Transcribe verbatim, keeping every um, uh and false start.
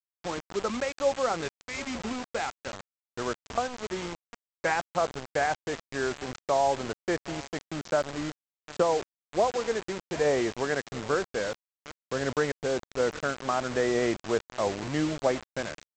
point with a makeover on this baby blue bathtub. There were tons of these bathtubs and bath fixtures installed in the fifties, sixties, seventies. So what we're going to do today is we're going to convert this. We're going to bring it to the current modern day age with a new white finish.